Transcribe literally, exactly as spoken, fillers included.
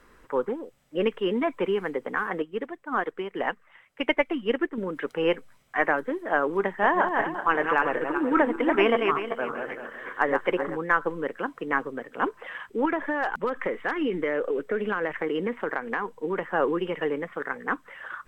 போது எனக்கு என்ன தெரிய வந்ததுன்னா, அந்த இருபத்தி ஆறு பேர்ல கிட்டத்தட்ட இருபத்தி மூன்று பேர் அதாவது ஊடக அறிவிப்பாளர்களாக இருக்கலாம், ஊடகத்துல வேலை அது திரைக்கு முன்னாகவும் இருக்கலாம் பின்னாகவும் இருக்கலாம். ஊடக ஒர்க்கர்ஸ் இந்த தொழிலாளர்கள் என்ன சொல்றாங்கன்னா, ஊடக ஊழியர்கள் என்ன சொல்றாங்கன்னா,